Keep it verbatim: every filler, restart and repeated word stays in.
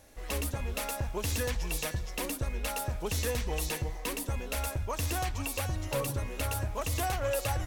Ó ṣe jù bàdí, ó ṣe gbọ̀ngbọ̀ngbọ̀, ó ṣe jù bàdí, ó ṣe rè bàdí.